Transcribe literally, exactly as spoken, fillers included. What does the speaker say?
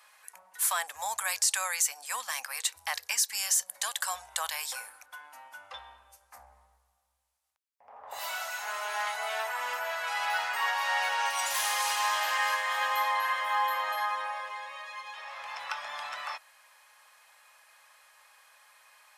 Find more great stories in your language at s b s dot com dot a u.